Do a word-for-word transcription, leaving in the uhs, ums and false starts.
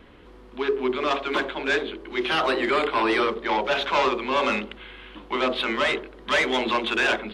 We're, we're going to have to make accommodations. We can't let you go, Collie. You're, you're our best caller at the moment. We've had some right, right ones on today, I can